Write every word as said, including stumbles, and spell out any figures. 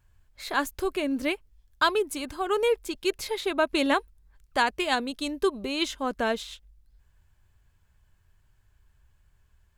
স্বাস্থ্যকেন্দ্রে আমি যে ধরনের চিকিৎসা সেবা পেলাম তাতে আমি কিন্তু বেশ হতাশ।